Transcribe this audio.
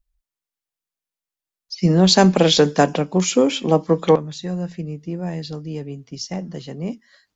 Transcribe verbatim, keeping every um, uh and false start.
Si no s'han presentat recursos, la proclamació definitiva és el dia vint-i-set de gener